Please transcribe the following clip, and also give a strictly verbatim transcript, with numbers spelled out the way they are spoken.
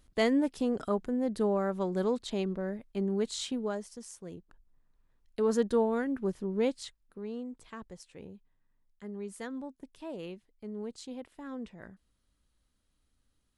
Then the king opened the door of a little chamber in which she was to sleep. It was adorned with rich green tapestry, and resembled the cave in which he had found her.